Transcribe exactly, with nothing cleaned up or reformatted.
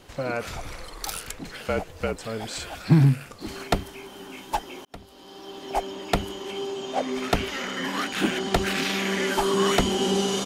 Bad. Bad, bad times.